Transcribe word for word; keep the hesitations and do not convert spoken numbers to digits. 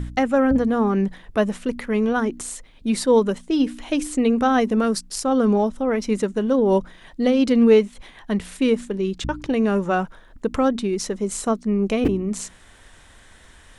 Ever and anon, by the flickering lights, you saw the thief hastening by the most solemn authorities of the law, laden with, and fearfully chuckling over, the produce of his sudden gains.